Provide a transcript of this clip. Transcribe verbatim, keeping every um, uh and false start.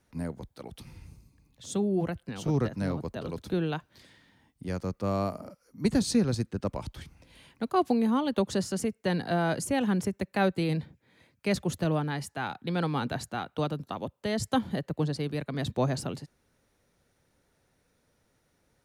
neuvottelut. Suuret neuvottelut. Suuret neuvottelut. neuvottelut. Kyllä. Ja tota, mitä siellä sitten tapahtui? No kaupunginhallituksessa sitten, äh, siellähän sitten käytiin keskustelua näistä nimenomaan tästä tuotantotavoitteesta, että kun se siinä virkamiespohjassa oli